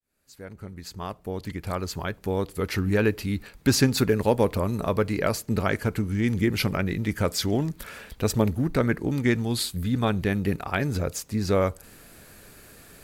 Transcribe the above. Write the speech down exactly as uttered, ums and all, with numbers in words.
werden können wie Smartboard, digitales Whiteboard, Virtual Reality bis hin zu den Robotern. Aber die ersten drei Kategorien geben schon eine Indikation, dass man gut damit umgehen muss, wie man denn den Einsatz dieser